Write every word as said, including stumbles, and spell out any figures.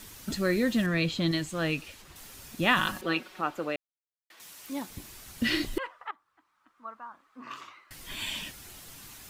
to where your generation is like, yeah, like pots away. Yeah. What about it?